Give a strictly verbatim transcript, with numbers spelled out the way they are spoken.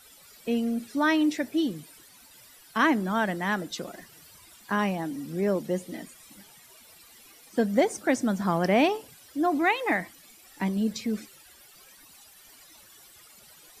In flying trapeze, I'm not an amateur. I am real business. So this Christmas holiday, no brainer. I need to